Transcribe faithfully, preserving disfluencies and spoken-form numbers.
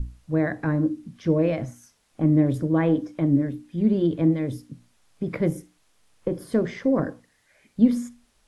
where I'm joyous and there's light and there's beauty and there's, because it's so short. You